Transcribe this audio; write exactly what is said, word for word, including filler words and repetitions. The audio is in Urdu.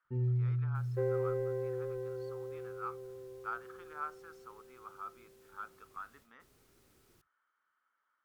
یہی لحاظ سے زوال پذیر ہے، لیکن سعودی نظام تاریخی لحاظ سے سعودی وہابی اتحاد کے قالب میں